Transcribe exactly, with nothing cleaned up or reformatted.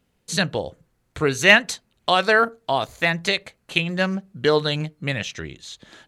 Simple. Present other authentic kingdom-building ministries.